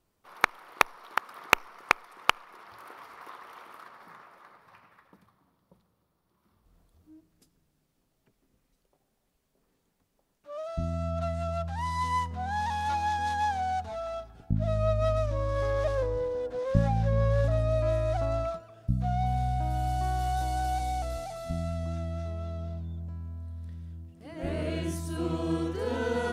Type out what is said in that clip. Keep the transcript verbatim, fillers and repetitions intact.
Praise to the